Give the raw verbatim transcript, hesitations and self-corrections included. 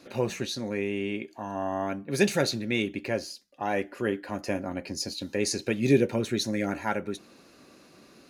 post recently on, it was interesting to me because I create content on a consistent basis, but you did a post recently on how to boost